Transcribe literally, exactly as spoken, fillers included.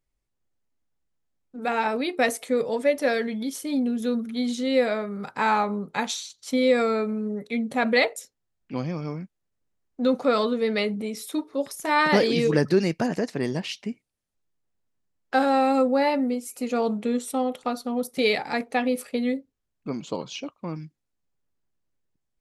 Bah oui, parce que en fait, euh, le lycée, il nous obligeait euh, à euh, acheter euh, une tablette. Ouais, ouais, ouais. Donc, euh, on devait mettre des sous pour ça. Attends, ils Et vous la donnaient pas, la tête, fallait l'acheter. euh, ouais, mais c'était genre deux cents trois cents euros. C'était à tarif réduit. Non, mais ça reste cher quand même.